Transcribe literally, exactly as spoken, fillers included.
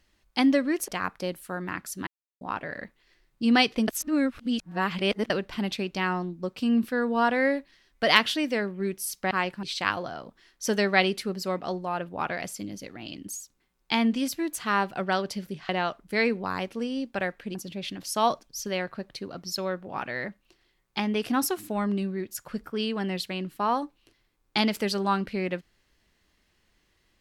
And the roots adapted for maximizing water. You might think that would penetrate down looking for water, but actually their roots spread high shallow, so they're ready to absorb a lot of water as soon as it rains. And these roots have a relatively spread out very widely, but are pretty concentration of salt, so they are quick to absorb water. And they can also form new roots quickly when there's rainfall. And if there's a long period of